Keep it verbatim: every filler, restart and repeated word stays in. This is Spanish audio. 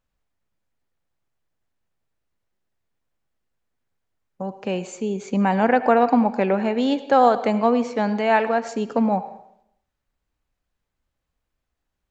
Ok, sí, si mal no recuerdo como que los he visto o tengo visión de algo así como...